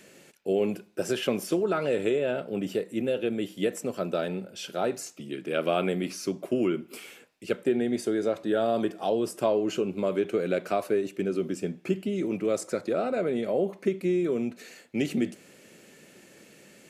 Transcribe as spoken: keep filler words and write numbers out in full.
Und das ist schon so lange her und ich erinnere mich jetzt noch an deinen Schreibstil. Der war nämlich so cool. Ich habe dir nämlich so gesagt, ja, mit Austausch und mal virtueller Kaffee, ich bin ja so ein bisschen picky und du hast gesagt, ja, da bin ich auch picky und nicht mit